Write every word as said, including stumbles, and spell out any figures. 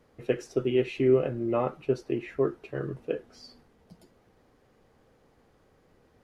fix to the issue and not just a short-term fix.